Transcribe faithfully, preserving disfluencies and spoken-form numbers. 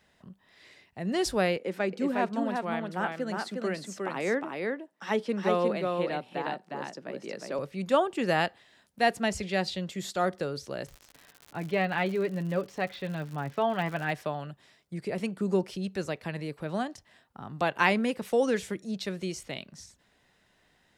And this way, if I do if have I do moments have where moments I'm not where feeling, I'm not super, feeling inspired, inspired, I can go, I can and, go hit and hit up that, that list of list ideas. Of so if you don't do that, that's my suggestion to start those lists. Again, I do it in the notes section of my phone. I have an iPhone. You can, I think Google Keep is like kind of the equivalent. Um, but I make a folders for each of these things.